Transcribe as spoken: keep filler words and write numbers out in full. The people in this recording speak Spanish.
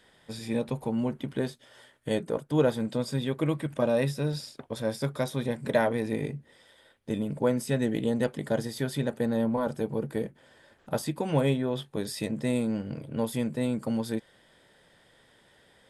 asesinatos con múltiples eh, torturas. Entonces yo creo que para estas, o sea, estos casos ya graves de delincuencia deberían de aplicarse sí o sí la pena de muerte, porque así como ellos pues sienten, no sienten como se